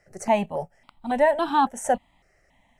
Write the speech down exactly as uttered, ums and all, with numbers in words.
the table. And I don't know how the sub